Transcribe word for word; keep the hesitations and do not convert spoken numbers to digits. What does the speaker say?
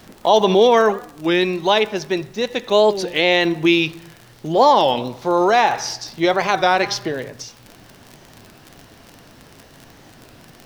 All the more when life has been difficult and we long for rest. You ever have that experience?